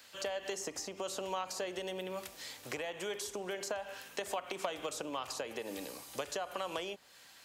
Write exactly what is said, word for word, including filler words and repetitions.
है तो sixty percent marks चाहिए ने मिनिमम, ग्रैजुएट स्टूडेंट्स है तो फोर्टी फाइव परसेंट मार्क्स चाहिए ने मिनिमम। बच्चा अपना मई